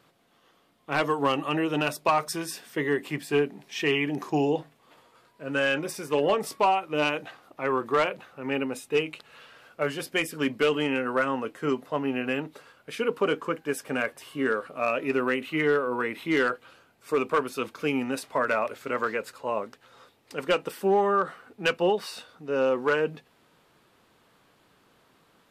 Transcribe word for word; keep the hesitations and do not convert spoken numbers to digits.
I have it run under the nest boxes. Figure it keeps it shade and cool. And then this is the one spot that I regret. I made a mistake. I was just basically building it around the coop, plumbing it in. I should have put a quick disconnect here, uh, either right here or right here, for the purpose of cleaning this part out if it ever gets clogged. I've got the four nipples, the red